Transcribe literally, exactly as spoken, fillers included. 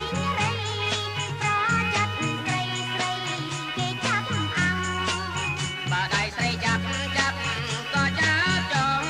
Bà đại say chập chập có chắp chồng